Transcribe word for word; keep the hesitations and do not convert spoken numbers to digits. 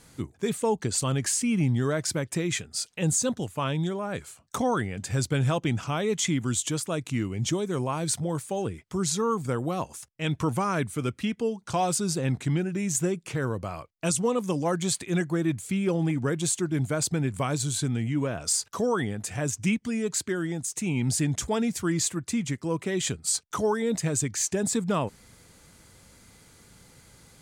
They focus on exceeding your expectations and simplifying your life. Corient has been helping high achievers just like you enjoy their lives more fully, preserve their wealth, and provide for the people, causes, and communities they care about. As one of the largest integrated fee-only registered investment advisors in the U S, Corient has deeply experienced teams in twenty-three strategic locations. Corient has extensive knowledge.